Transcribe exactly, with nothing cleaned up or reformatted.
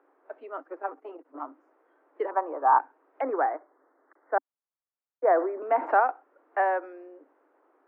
a few months ago, so I haven't seen you for months. Didn't have any of that. Anyway, so, yeah, we met up. Um,